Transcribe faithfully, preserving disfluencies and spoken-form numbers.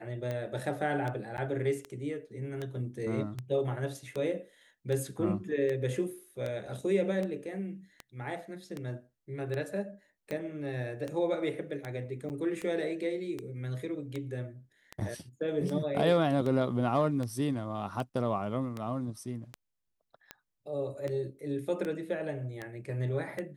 يعني ب- بخاف العب الالعاب الريسك ديت، لان انا كنت ايه اه. متداوم مع نفسي شويه. بس اه. كنت آه، بشوف آه، اخويا بقى اللي كان معايا في نفس الم- المدرسه. كان آه، ده هو بقى بيحب الحاجات دي، كان كل شويه الاقيه جاي لي مناخيره بتجيب دم آه، بسبب ان هو ايوه، ايه. احنا كنا بنعود نفسينا، ما حتى لو على الرغم بنعود نفسينا. اه ال- الفتره دي فعلا يعني كان الواحد